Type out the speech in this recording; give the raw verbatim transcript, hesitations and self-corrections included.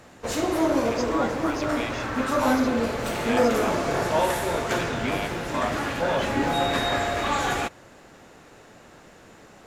Preservation.